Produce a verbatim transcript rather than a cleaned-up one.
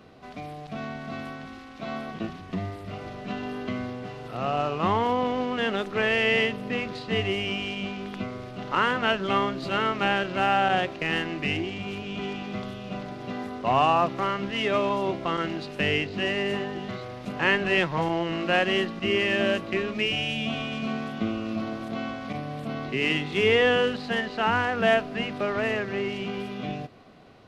Alone in a great big city, I'm as lonesome as I can be. Far from the open spaces and the home that is dear to me. 'Tis years since I left the prairie,